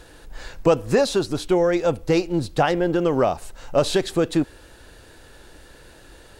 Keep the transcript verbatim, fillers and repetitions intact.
But this is the story of Dayton's diamond in the rough, a six foot two